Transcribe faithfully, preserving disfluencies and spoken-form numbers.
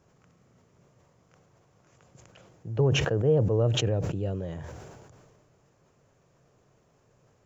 дочь когда я была вчера пьяная